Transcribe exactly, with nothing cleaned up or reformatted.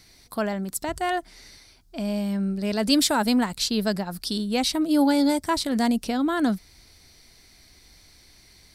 כולל מצפתל. לילדים שאוהבים להקשיב, אגב, כי יש שם איורי רקע של דני קרמן.